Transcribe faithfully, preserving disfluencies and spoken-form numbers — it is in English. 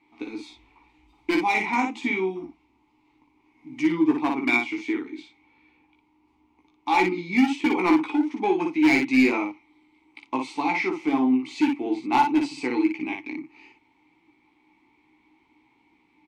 this. If I had to do the Puppet Master series, I'm used to and I'm comfortable with the idea of slasher film sequels not necessarily connecting.